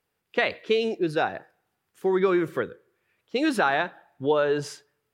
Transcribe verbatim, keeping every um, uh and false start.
Okay, King Uzziah. Before we go even further, King Uzziah was